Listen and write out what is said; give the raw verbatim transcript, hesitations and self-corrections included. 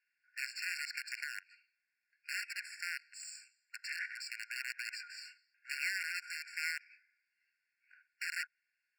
Attack us on a daily basis.